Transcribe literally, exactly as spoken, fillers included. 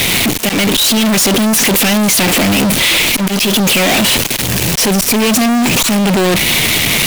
that he and her siblings could finally stop running and be taken care of. So the three of them climbed aboard